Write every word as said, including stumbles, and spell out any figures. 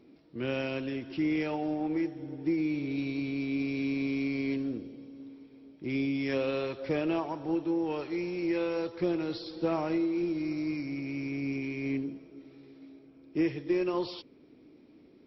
مالك يوم الدين إياك نعبد وإياك نستعين اهدنا الصراط